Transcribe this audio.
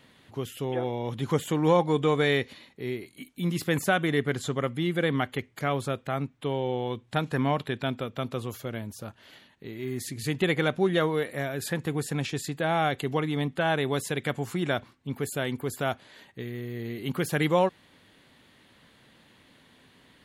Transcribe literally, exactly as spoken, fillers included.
Questo, di questo luogo dove è indispensabile per sopravvivere, ma che causa tanto, tante morti e tanta, tanta sofferenza. E sentire che la Puglia sente queste necessità, che vuole diventare, vuole essere capofila in questa, in questa, eh, in questa rivolta.